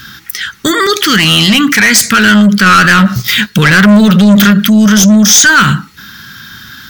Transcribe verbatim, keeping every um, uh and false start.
Un motorin l'encrespa la nutada, po l'armur d'un trattur smurssà.